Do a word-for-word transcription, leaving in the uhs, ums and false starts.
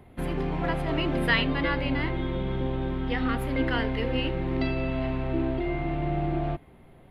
थोड़ा सा हमें डिजाइन बना देना है यहाँ से निकालते हुए।